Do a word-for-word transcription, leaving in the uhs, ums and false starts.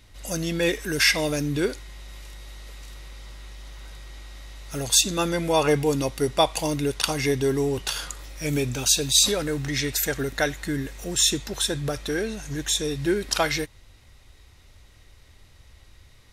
On y met le champ vingt-deux. Alors si ma mémoire est bonne, on ne peut pas prendre le trajet de l'autre et mettre dans celle-ci. On est obligé de faire le calcul aussi pour cette batteuse, vu que c'est deux trajets.